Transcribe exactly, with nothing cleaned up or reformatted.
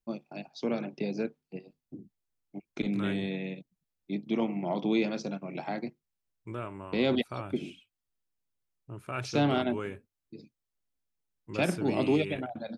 طيب هيحصلوا على امتيازات، آه، ممكن أي. آه، يدوا لهم عضوية مثلا ولا حاجة. لا، ما فهي بيحقق. ينفعش ما ينفعش بس يدوا انا أنا عضوية. مش بس عارف عضوية بي كام عدد.